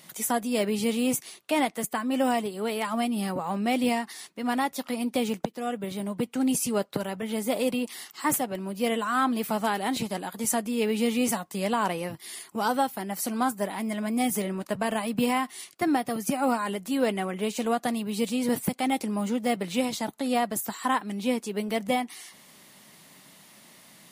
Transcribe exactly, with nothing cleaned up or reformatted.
اقتصادية بجرجيس كانت تستعملها لإيواء أعوانها وعمالها بمناطق إنتاج البترول بالجنوب التونسي والتراب الجزائري، حسب المدير العام لفضاء الأنشطة الاقتصادية بجرجيس عطية العريض. وأضاف نفس المصدر أن المنازل المتبرع بها تم توزيعها على الديوان والجيش الوطني بجرجيس والثكنات الموجودة بالجهة الشرقية بالصحراء من جهة بن قردان